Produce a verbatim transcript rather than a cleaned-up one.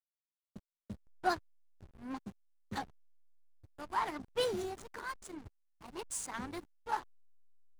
Well, uh, the letter B is a consonant, and it sounded buh.